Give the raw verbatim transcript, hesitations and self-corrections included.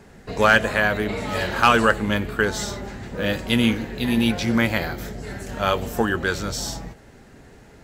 Glad to have him, and highly recommend Chris. Uh, any any needs you may have uh, for your business.